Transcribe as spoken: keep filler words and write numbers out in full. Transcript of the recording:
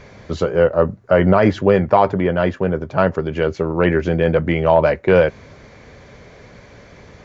It was a, a, a nice win, thought to be a nice win at the time for the Jets. The Raiders didn't end up being all that good.